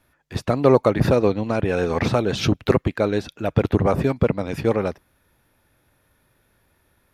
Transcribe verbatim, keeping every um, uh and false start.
Estando localizado en un área de dorsales subtropicales, la perturbación permaneció relativamente